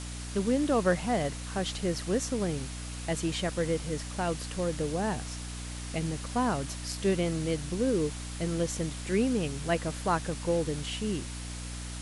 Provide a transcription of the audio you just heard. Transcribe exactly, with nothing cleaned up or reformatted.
The wind overhead hushed his whistling as he shepherded his clouds toward the west, and the clouds stood in mid-blue and listened dreaming like a flock of golden sheep.